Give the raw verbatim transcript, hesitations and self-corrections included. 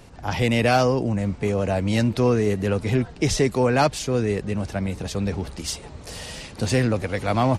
ha generado un empeoramiento de, de lo que es el, ese colapso de, de nuestra administración de justicia. Entonces, lo que reclamamos